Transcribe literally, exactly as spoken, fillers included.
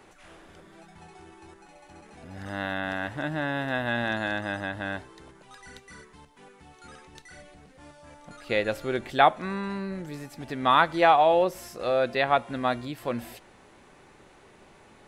Okay, das würde klappen. Wie sieht es mit dem Magier aus? Äh, der hat eine Magie von